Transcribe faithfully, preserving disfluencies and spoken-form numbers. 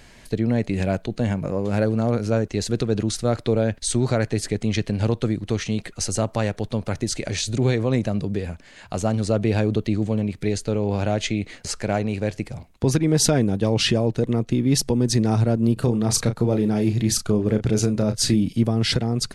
United hrá Tottenham, hrajú naozaj tie svetové družstvá, ktoré sú charakteristické tým, že ten hrotový útočník sa zapája potom prakticky až z druhej vlny tam dobieha a za ňo zabiehajú do tých uvoľnených priestorov hráči z krajných vertikál. Pozrime sa aj na ďalšie alternatívy. Spomedzi náhradníkov naskakovali na ihrisko v reprezentácii Ivan Šranc,